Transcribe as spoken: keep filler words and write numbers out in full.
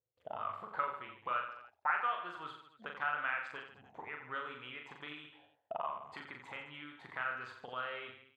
uh, for Kofi, but I thought this was the kind of match that it really needed to be um, to continue to kind of display